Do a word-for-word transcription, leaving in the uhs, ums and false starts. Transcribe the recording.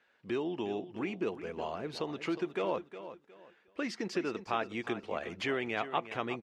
build or rebuild their lives on the truth of God. Please consider the part you can play during our upcoming